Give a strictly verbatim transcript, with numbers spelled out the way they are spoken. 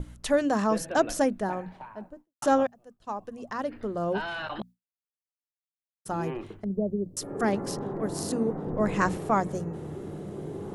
turn the house upside down and put the cellar at the top and the attic below side, and whether it's Frank's or Sue or half farthing.